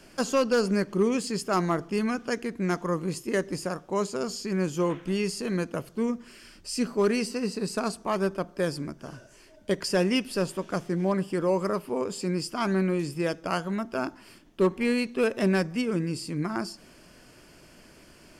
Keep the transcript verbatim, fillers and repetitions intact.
Ασώντας νεκρούς εις τα αμαρτήματα και την ακροβιστία της αρκώσας, συνεζωοποίησε με ταυτού, συγχωρήσε εις εσάς πάντα τα πτέσματα. Εξαλείψας το καθημόν χειρόγραφο, συνιστάμενο εις διατάγματα, το οποίο ήτο εναντίον εις ημάς,